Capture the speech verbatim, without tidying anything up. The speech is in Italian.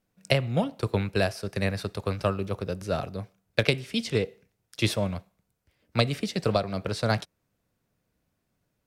È molto complesso tenere sotto controllo il gioco d'azzardo, perché è difficile ci sono, ma è difficile trovare una persona che